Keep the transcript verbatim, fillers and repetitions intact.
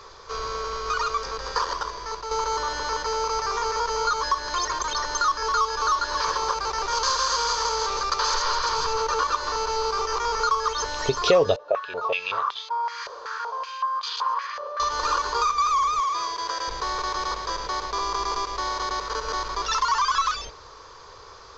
Kill the fucking thing yet.